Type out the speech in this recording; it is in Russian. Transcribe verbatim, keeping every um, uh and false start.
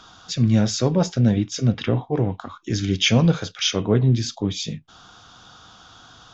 Мне особо остановиться на трех уроках, извлеченных из прошлогодней дискуссии.